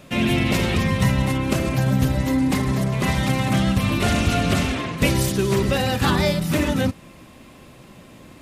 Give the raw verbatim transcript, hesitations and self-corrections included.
Bist du bereit für